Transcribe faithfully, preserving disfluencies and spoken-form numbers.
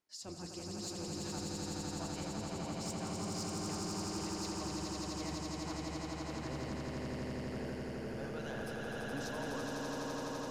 som har gennemstået ham, og alle vores stammer skal jamre til hans komme. Ja, amen. Remember that. You saw what